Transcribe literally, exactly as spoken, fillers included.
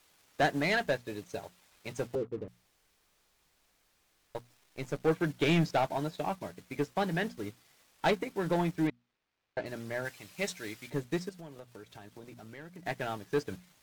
that manifested itself in support for them, in support for GameStop on the stock market. Because fundamentally, I think we're going through in American history because this is one of the first times when the American economic system